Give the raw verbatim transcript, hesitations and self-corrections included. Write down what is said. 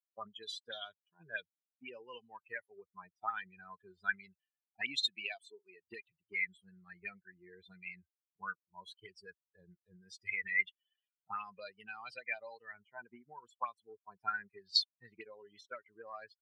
I'm just uh, trying to be a little more careful with my time, you know, because, I mean, I used to be absolutely addicted to games in my younger years. I mean, weren't most kids at, in, in this day and age. Uh, but, you know, as I got older, I'm trying to be more responsible with my time because as you get older, you start to realize